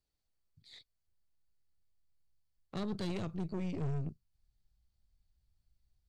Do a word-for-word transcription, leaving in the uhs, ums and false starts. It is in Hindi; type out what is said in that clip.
आप बताइए आपने कोई अ